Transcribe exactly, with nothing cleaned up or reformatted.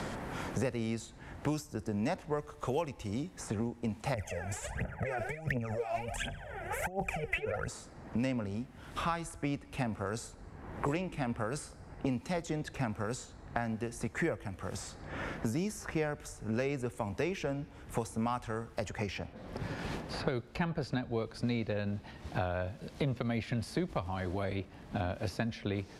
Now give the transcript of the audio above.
That is, boost the network quality through intelligence. We are building around four key pillars, namely high-speed campus, green campus, intelligent campus, and secure campus. This helps lay the foundation for smarter education. So campus networks need an uh, information superhighway, uh, essentially,